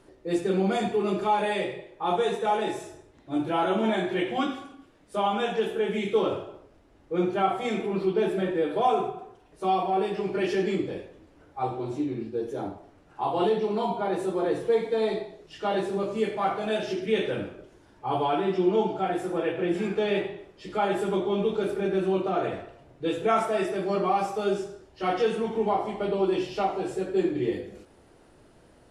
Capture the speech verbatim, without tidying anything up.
Este momentul în care aveți de ales între a rămâne în trecut sau a merge spre viitor. Între a fi într-un județ medieval sau a vă alege un președinte al Consiliului Județean. A vă alege un om care să vă respecte și care să vă fie partener și prieten. A vă alege un om care să vă reprezinte și care să vă conducă spre dezvoltare. Despre asta este vorba astăzi și acest lucru va fi pe douăzeci și șapte septembrie.